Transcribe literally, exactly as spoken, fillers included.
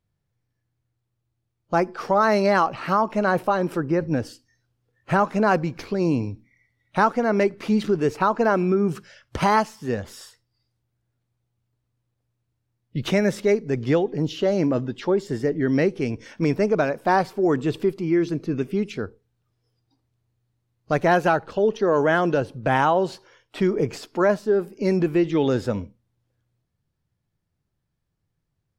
Like crying out, how can I find forgiveness? How can I be clean? How can I make peace with this? How can I move past this? You can't escape the guilt and shame of the choices that you're making. I mean, think about it. Fast forward just fifty years into the future. Like as our culture around us bows to expressive individualism,